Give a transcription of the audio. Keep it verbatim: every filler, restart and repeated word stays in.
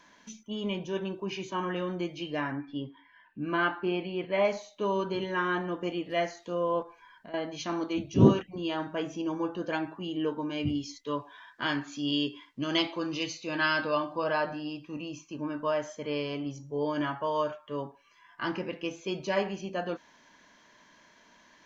nei giorni in cui ci sono le onde giganti, ma per il resto dell'anno, per il resto eh, diciamo dei giorni è un paesino molto tranquillo come hai visto, anzi non è congestionato ancora di turisti come può essere Lisbona, Porto, anche perché se già hai visitato